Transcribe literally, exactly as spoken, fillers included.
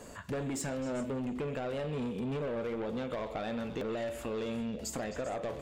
dan bisa ngetunjukin kalian nih, ini loh rewardnya kalau kalian nanti leveling striker atau